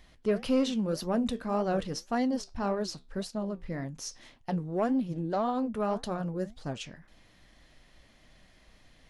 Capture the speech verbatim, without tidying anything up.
The occasion was one to call out his finest powers of personal appearance, and one he long dwelt on with pleasure.